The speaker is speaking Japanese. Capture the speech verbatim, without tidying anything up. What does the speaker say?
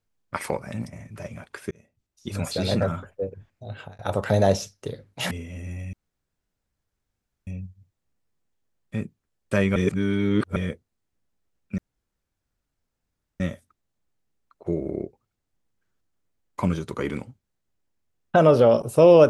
あ、そうだよね。大学生。忙しいしな。はい、あと金ないしっていう。えー、え、大学で、ね、ね、こう、彼女とかいるの？彼女、そう